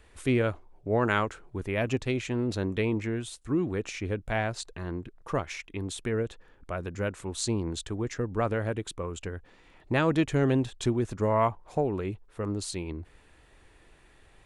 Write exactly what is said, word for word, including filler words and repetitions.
Fia, worn out with the agitations and dangers through which she had passed, and crushed in spirit by the dreadful scenes to which her brother had exposed her, now determined to withdraw wholly from the scene.